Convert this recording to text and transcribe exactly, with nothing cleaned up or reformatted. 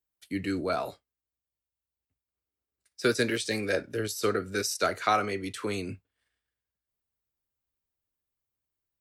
you do well. So it's interesting that there's sort of this dichotomy between